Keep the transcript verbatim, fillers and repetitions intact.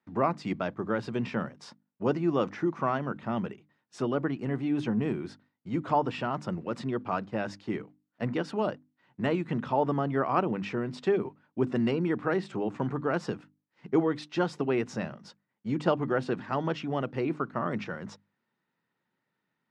Brought to you by Progressive Insurance. Whether you love true crime or comedy, celebrity interviews or news, you call the shots on what's in your podcast queue. And guess what? Now you can call them on your auto insurance too with the Name Your Price tool from Progressive. It works just the way it sounds. You tell Progressive how much you want to pay for car insurance,